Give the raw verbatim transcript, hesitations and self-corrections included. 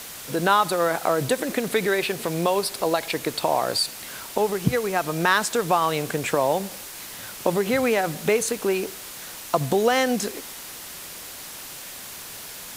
The knobs are, are a different configuration from most electric guitars. Over here we have a master volume control. Over here we have basically a blend